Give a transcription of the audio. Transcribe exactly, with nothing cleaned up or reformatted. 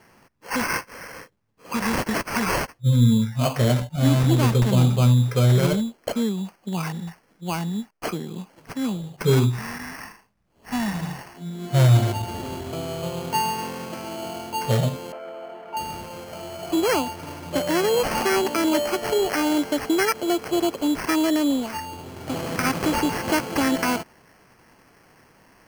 Hmm, okay. Um, untuk one-one toilet. Two, one, one, two, three. Two. Hmm. Okay. No, the earliest time on Wapiti Island was not located in Sangonomiya. After he struck down our